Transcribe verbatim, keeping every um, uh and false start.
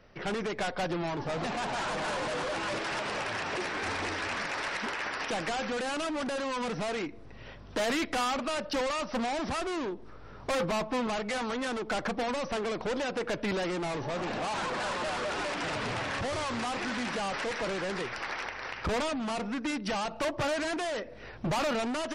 ਖਣੀ ਤੇ ਕਾਕਾ ਜਮਾਉਣ ਸਾਹਿਬ ਝੱਗਾ ਜੁੜਿਆ ਨਾ ਮੁੰਡੇ ਨੂੰ ਉਮਰ ਸਾਰੀ ਤੇਰੀ ਕਾਰਡ ਦਾ ਚੋਲਾ ਸਮਾਉ ਸਾਧੂ ਓਏ ਬਾਪੂ ਮਰ ਗਿਆ ਮਈਆਂ ਨੂੰ ਕੱਖ ਪਾਉਂਦਾ ਸੰਗਲ ਖੋਲਿਆ ਤੇ ਕੱਟੀ ਲੈ ਗਏ ਨਾਲ ਸਾਧੂ ਥੋੜਾ ਮਰਦ ਦੀ ਜਾਤ ਤੋਂ ਪਰੇ ਰਹਿੰਦੇ ਥੋੜਾ ਮਰਦ ਦੀ ਜਾਤ ਤੋਂ ਪਰੇ ਰਹਿੰਦੇ ਬੜ ਰੰਨਾ